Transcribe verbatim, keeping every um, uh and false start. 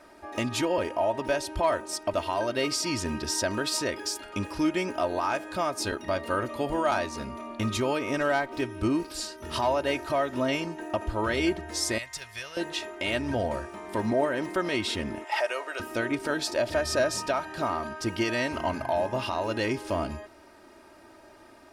Enjoy all the best parts of the holiday season December sixth, including a live concert by Vertical Horizon. Enjoy interactive booths, holiday card lane, a parade, Santa Village, and more. For more information, head over to thirty-first F S S dot com to get in on all the holiday fun.